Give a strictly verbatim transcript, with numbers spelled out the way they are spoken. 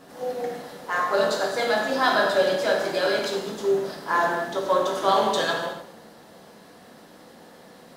Kwa hiyo tukasema si haba tuwaletee wateja wetu vitu tofauti tofauti na